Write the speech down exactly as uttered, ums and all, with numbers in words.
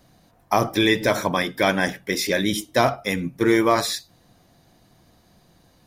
Atleta jamaicana especialista en pruebas